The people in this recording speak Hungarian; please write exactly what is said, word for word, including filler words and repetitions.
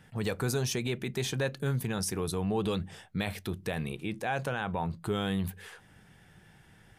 hogy a közönségépítésedet önfinanszírozó módon meg tud tenni. Itt általában könyv,